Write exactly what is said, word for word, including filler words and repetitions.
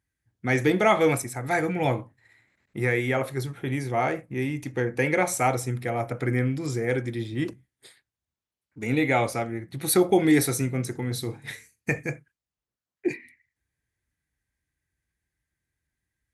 Mas bem bravão, assim, sabe? Vai, vamos logo. E aí ela fica super feliz, vai. E aí, tipo, é até engraçado, assim, porque ela tá aprendendo do zero a dirigir. Bem legal, sabe? Tipo o seu começo, assim, quando você começou.